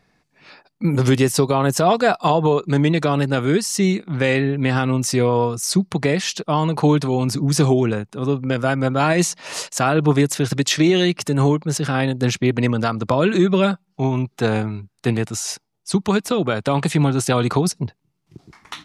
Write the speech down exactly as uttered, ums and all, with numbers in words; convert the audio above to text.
Man würde jetzt so gar nicht sagen, aber wir müssen ja gar nicht nervös sein, weil wir haben uns ja super Gäste angeholt, die uns rausholen. Oder? Man, man weiss, selber wird es vielleicht ein bisschen schwierig, dann holt man sich einen, dann spielt man jemandem den Ball über und ähm, dann wird es super heute oben. Danke vielmals, dass ihr alle gekommen sind.